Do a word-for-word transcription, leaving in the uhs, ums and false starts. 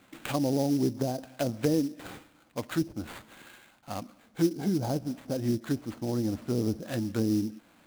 come along with that event of Christmas. Um, who, who hasn't sat here Christmas morning in a service and been